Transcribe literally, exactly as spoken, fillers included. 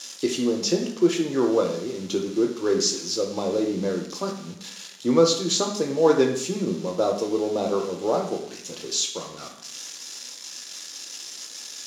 If you intend pushing your way into the good graces of my Lady Mary Clinton, you must do something more than fume about the little matter of rivalry that has sprung up.